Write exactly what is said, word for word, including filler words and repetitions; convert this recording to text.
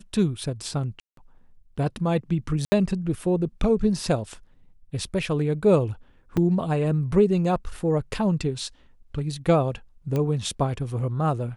too, said Sancho. That might be presented before the Pope himself, especially a girl, whom I am breeding up for a countess, please God, though in spite of her mother.